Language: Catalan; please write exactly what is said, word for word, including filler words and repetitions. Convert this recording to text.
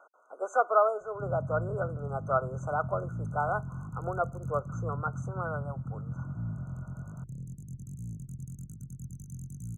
Aquesta prova és obligatòria i eliminatòria i serà qualificada amb una puntuació màxima de deu punts.